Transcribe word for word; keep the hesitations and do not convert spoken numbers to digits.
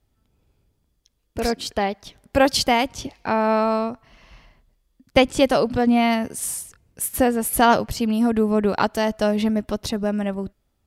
Proč teď? Proč teď? Uh, teď je to úplně z, ze zcela upřímného důvodu a to je to, že my potřebujeme novou